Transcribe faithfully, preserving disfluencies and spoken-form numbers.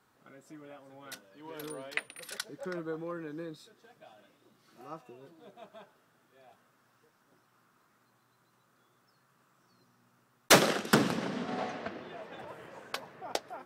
I didn't see where that one went. You went yeah, right. It couldn't have been more than an inch. Left of it. Yeah.